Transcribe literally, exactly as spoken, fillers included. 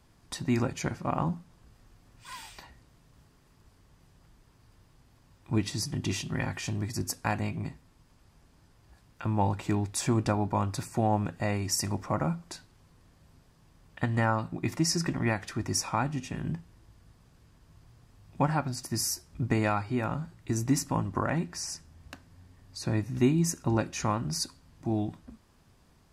to the electrophile, which is an addition reaction because it's adding a molecule to a double bond to form a single product. And now, if this is going to react with this hydrogen, what happens to this Br here is this bond breaks, so these electrons will